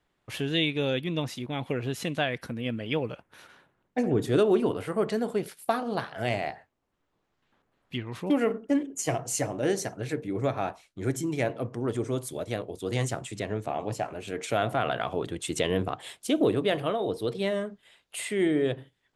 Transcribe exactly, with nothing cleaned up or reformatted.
持这一个运动习惯，或者是现在可能也没有了。哎，我觉得我有的时候真的会发懒，哎。比如说，就是跟想想的想的是，比如说哈，你说今天呃不是，就说昨天，我昨天想去健身房，我想的是吃完饭了，然后我就去健身房，结果就变成了我昨天去